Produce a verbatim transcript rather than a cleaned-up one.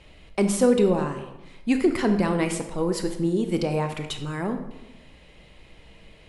And so do I. You can come down, I suppose, with me the day after tomorrow?